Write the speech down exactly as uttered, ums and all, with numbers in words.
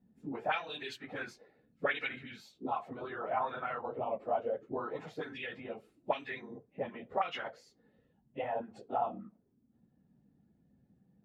with Alan is because, for anybody who's not familiar, Alan and I are working on a project. We're interested in the idea of funding handmade projects. And um,